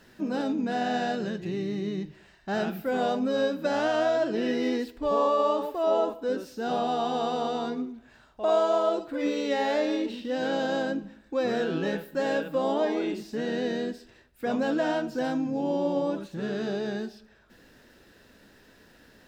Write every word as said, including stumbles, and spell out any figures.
The melody, and from the valleys pour forth the song. All creation will lift their voices from the lands and waters.